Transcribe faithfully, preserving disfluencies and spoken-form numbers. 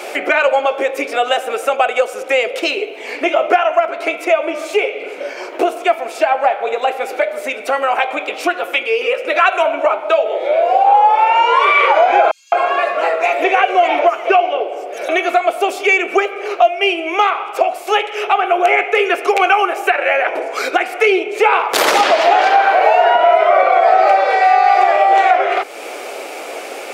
We battle, I'm up here teaching a lesson to somebody else's damn kid. Nigga, a battle rapper can't tell me shit. Pussy, I'm from Chirac, where your life expectancy determined on how quick your trigger finger is. Nigga, I normally rock dolos. Nigga, I normally rock dolos. Niggas I'm associated with a mean mob. Talk slick, I'ma know everything that's going on inside of that apple. Like Steve Jobs.